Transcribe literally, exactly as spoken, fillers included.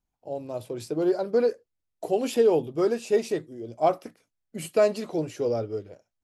Ondan sonra işte böyle hani böyle konu şey oldu. Böyle şey şey artık üstencil konuşuyorlar böyle.